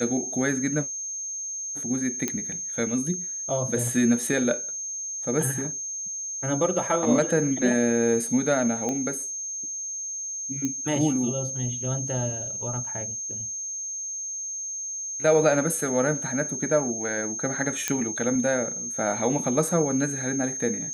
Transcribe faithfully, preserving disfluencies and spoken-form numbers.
جو- كويس جدا في جزء التكنيكال، فاهم قصدي؟ اه بس فاهم. نفسيا لا. فبس انا يعني. انا برضو حابب اقول لك عامة حاجه. آه، اسمه إيه ده، انا هقوم بس. مم، ماشي قولوا. خلاص، ماشي لو انت وراك حاجه تمام. لا والله انا بس ورايا امتحانات وكده و- وكام حاجة في الشغل والكلام ده، فهقوم اخلصها وانزل هرن عليك تاني يعني.